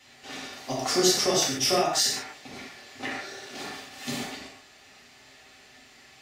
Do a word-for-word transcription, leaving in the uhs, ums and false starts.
I'll crisscross my tracks.